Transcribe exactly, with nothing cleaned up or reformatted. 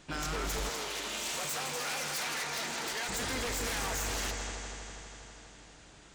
What's up, we're out of time. We have to do this now.